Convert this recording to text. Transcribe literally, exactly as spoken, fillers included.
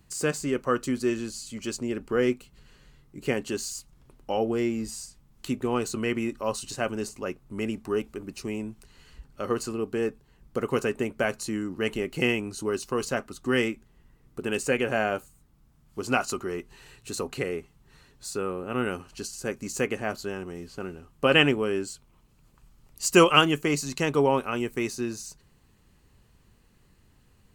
necessity of part twos is you just need a break. You can't just always keep going. So maybe also just having this like mini break in between uh, hurts a little bit. But of course, I think back to Ranking of Kings, where his first half was great, but then his second half was not so great, just okay. So I don't know, just like these second halves of animes, I don't know. But anyways, still On Your Faces. You can't go wrong on Your Faces.